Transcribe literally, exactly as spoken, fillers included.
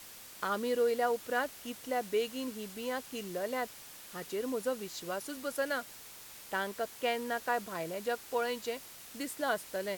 आमी रोयल्या उपरांत कितल्या बेगीन हीं बियां किल्लल्यांत हाचेर म्हजो विश्वासूच बसना. तांकां केन्ना काय भायलें जग पळयनशें दिसलां आसतलें.